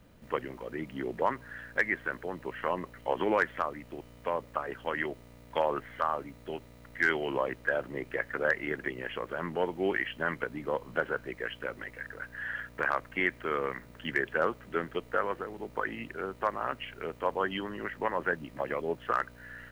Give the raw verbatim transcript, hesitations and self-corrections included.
vagyunk a régióban, egészen pontosan az olajszállító tartályhajókkal szállított kőolajtermékekre érvényes az embargó, és nem pedig a vezetékes termékekre. Tehát két kivételt döntött el az Európai Tanács tavaly júniusban, az egyik Magyarország,